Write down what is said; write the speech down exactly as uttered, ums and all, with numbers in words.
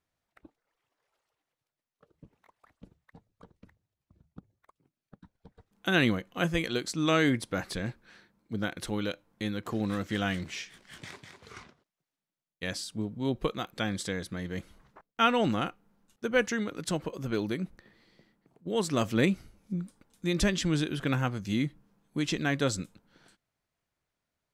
And anyway, I think it looks loads better with that toilet in the corner of your lounge. Yes, we'll, we'll put that downstairs maybe. And on that, the bedroom at the top of the building was lovely. The intention was it was going to have a view, which it now doesn't.